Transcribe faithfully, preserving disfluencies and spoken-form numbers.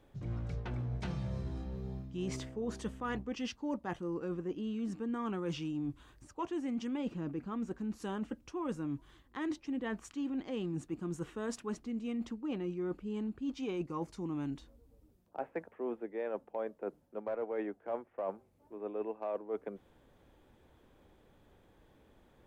East forced to fight British court battle over the E U's banana regime. Squatters in Jamaica becomes a concern for tourism. And Trinidad's Stephen Ames becomes the first West Indian to win a European P G A golf tournament. I think it proves again a point that no matter where you come from, with a little hard work and